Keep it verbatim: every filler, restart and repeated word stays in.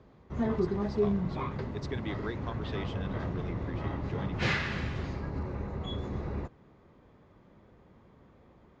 Um, so it's going to be a great conversation. I really appreciate you joining me.